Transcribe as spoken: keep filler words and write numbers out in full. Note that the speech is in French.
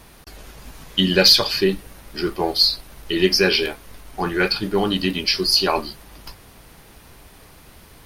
Il l'a surfée, je pense, et l'exagère, en lui attribuant l'idée d'une chose si hardie.